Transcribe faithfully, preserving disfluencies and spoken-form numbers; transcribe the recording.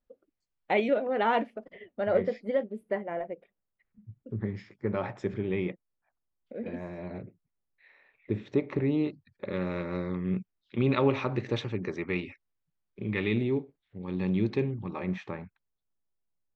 ايوه، ما انا عارفه. ما انا قلت ماشي. ابتدي لك بالسهل على فكره. ماشي كده واحد صفر ليا. ماشي. آه، تفتكري آه، مين أول حد اكتشف الجاذبية؟ جاليليو ولا نيوتن ولا أينشتاين؟